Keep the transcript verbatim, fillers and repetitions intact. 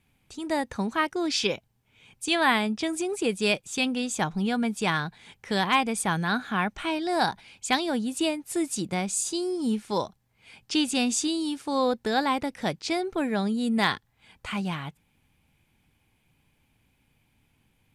听的童话故事。今晚正晶姐姐先给小朋友们讲可爱的小男孩派乐想有一件自己的新衣服。这件新衣服得来的可真不容易呢，他呀